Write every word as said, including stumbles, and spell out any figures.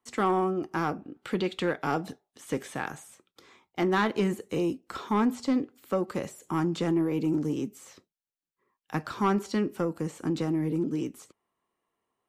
strong uh, predictor of success. And that is a constant focus on generating leads. A constant focus on generating leads.